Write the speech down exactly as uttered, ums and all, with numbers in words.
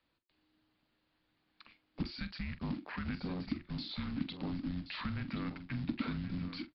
The city of Trinidad is served by the Trinidad Independent